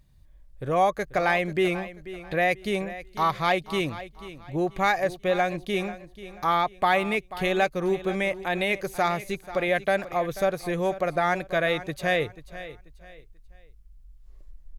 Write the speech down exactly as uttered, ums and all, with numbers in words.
Rock climbing, trekking आ hiking, गुफा spelunking, आ पानिक खेलक रूपमे अनेक साहसिक पर्यटन अवसर सेहो प्रदान करैत छै।